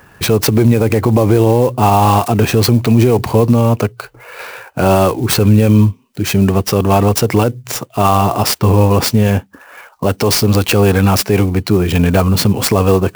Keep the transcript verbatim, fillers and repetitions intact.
šel, co by mě tak jako bavilo a, a došel jsem k tomu, že je obchod, no tak uh, už jsem v něm tuším dvacet dva dvacet let a, a z toho vlastně letos jsem začal jedenáctý rok bytu, takže nedávno jsem oslavil tak